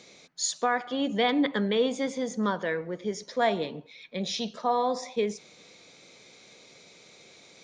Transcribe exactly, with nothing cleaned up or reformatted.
Sparky then amazes his mother with his playing, and she calls his